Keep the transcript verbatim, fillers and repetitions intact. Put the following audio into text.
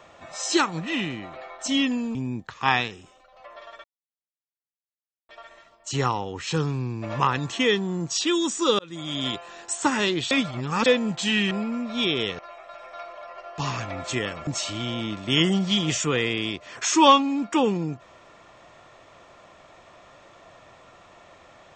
向日金开。角声满天秋色里，塞谁引啊针织叶。半卷旗连一水，霜重